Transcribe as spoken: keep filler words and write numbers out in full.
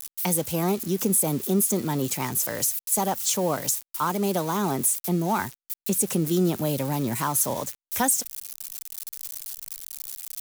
As a parent, you can send instant money transfers, set up chores, automate allowance, and more. It's a convenient way to run your household. Custom